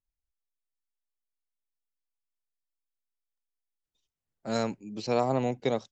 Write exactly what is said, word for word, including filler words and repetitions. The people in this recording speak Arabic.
انا بصراحة انا ممكن